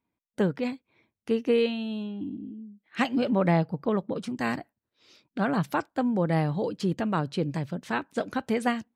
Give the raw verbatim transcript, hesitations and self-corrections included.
từ cái cái cái hạnh nguyện Bồ đề của câu lạc bộ chúng ta đấy. Đó là phát tâm Bồ đề, hội trì tam bảo, truyền tải Phật pháp rộng khắp thế gian.